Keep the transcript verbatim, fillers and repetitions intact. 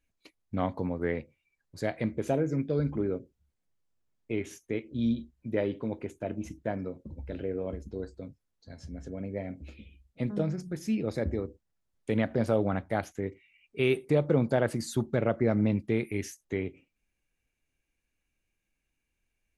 ¿no? Como de, o sea, empezar desde un todo incluido, este, y de ahí como que estar visitando, como que alrededor es todo esto, o sea, se me hace buena idea. Entonces, pues sí, o sea, tío, tenía pensado Guanacaste. Eh, te iba a preguntar así súper rápidamente, este,